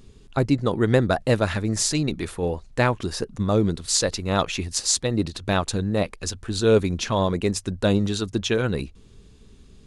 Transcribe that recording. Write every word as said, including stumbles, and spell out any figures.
I did not remember ever having seen it before. Doubtless at the moment of setting out she had suspended it about her neck as a preserving charm against the dangers of the journey.